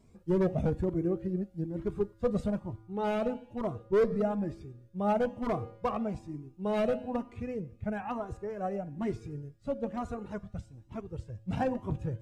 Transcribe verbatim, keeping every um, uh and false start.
iyadoo qaxootiga Beereeyo ka yimid iyo meel ka fog saddex sano ka maalin qura way biyaamaysiin maalin qura bacmaysiin maalin qura kiriin kanaacada iska ilaaliyaan maysiin saddex ka sano maxay ku tarsadeen maxay ku darsadeen maxay u qabteen